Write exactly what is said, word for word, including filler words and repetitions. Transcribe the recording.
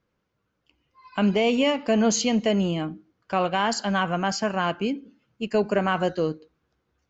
Em deia que no s'hi entenia, que el gas anava massa ràpid i que ho cremava tot.